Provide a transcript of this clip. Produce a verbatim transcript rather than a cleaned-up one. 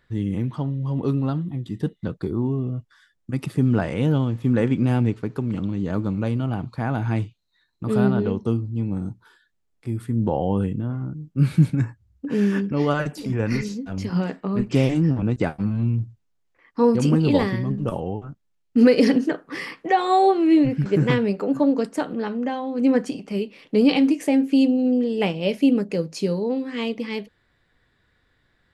thì em không không ưng lắm, em chỉ thích là kiểu mấy cái phim lẻ thôi. Phim lẻ Việt Nam thì phải công nhận là dạo gần đây nó làm khá là hay, nó khá là Ừ. đầu tư, nhưng mà kiểu phim bộ thì nó Ừ. nó quá chi là nó chậm, Trời nó ơi, chán mà nó chậm, không giống chị mấy cái nghĩ bộ phim là Ấn Độ á. Mỹ Ấn Độ đâu, vì Việt Nam mình cũng không có chậm lắm đâu, nhưng mà chị thấy nếu như em thích xem phim lẻ, phim mà kiểu chiếu hai hai